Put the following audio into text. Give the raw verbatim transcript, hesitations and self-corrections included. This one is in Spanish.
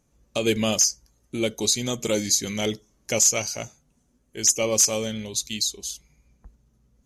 Además, la cocina tradicional kazaja está basada en los guisos.